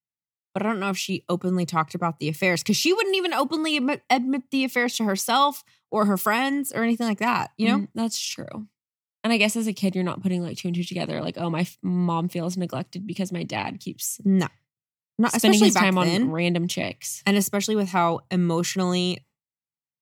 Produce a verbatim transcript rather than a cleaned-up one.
But I don't know if she openly talked about the affairs because she wouldn't even openly admit, admit the affairs to herself or her friends or anything like that. You know, mm, that's true. And I guess as a kid, you're not putting like two and two together. Like, oh, my f- mom feels neglected because my dad keeps no, not spending his time then, on random chicks. And especially with how emotionally